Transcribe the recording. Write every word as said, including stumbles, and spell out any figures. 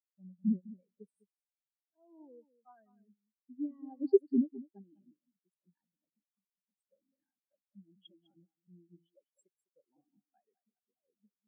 one of them. It's just so fun. Yeah, which is kind of like funny. I mean, just imagine like an octopus going around, like munching on a huge, like six foot long spider crab leg.